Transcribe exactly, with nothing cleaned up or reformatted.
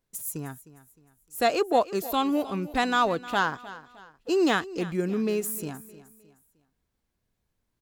sia. Sɛ ibɔ eson ho mpɛn awɔtwe a, inya aduonum esia.